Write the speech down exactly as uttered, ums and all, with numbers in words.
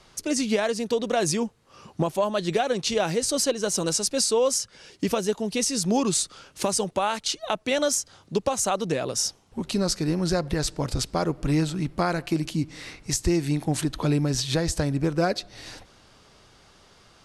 Presidiários em todo o Brasil. Uma forma de garantir a ressocialização dessas pessoas e fazer com que esses muros façam parte apenas do passado delas. O que nós queremos é abrir as portas para o preso e para aquele que esteve em conflito com a lei, mas já está em liberdade,